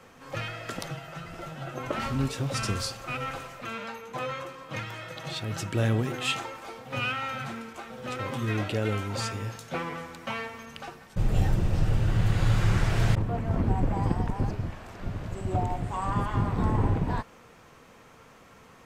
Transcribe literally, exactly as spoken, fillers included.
No Tosters. Shades of Blair Witch. That's what Uri Geller was here.